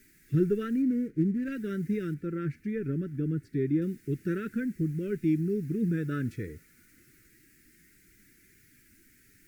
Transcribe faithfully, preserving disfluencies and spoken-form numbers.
હલ્દવાનીનું ઇન્દિરા ગાંધી આંતરરાષ્ટ્રીય રમતગમત stadium Uttarakhand football ટીમનું ગૃહ મેદાન છે.